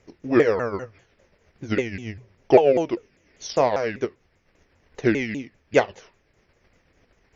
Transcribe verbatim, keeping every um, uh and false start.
where the God side T yet